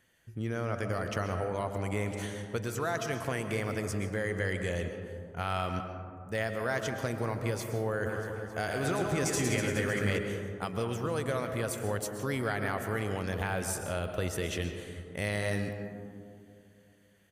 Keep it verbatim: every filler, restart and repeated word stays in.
You know, and I think they're like trying to hold off on the games. But this Ratchet and Clank game, I think is gonna be very, very good. Um, they have the Ratchet and Clank one on P S four. Uh, it was an old P S two game that they remade, um, but it was really good on the P S four. It's free right now for anyone that has a PlayStation. And